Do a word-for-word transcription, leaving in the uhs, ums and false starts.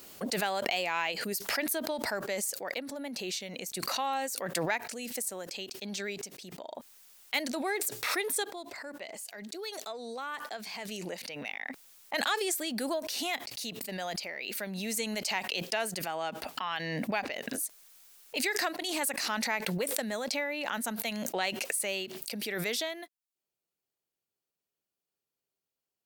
develop A I whose principal purpose or implementation is to cause or directly facilitate injury to people. And the words principal purpose are doing a lot of heavy lifting there. And obviously, Google can't keep the military from using the tech it does develop on weapons. If your company has a contract with the military on something like, say, computer vision,